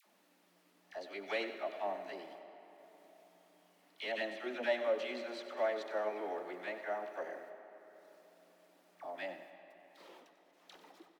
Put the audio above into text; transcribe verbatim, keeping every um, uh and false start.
as we wait upon thee. In and through the name of Jesus Christ our Lord, we make our prayer. Amen.